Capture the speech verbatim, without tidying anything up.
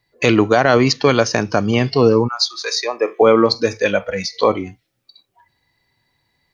El lugar ha visto el asentamiento de una sucesión de pueblos desde la prehistoria.